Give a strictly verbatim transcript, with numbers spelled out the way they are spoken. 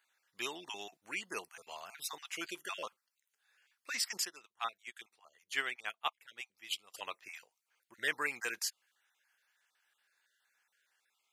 build or rebuild their lives on the truth of God. Please consider the part you can play during our upcoming Vision-a-thon appeal, remembering that it's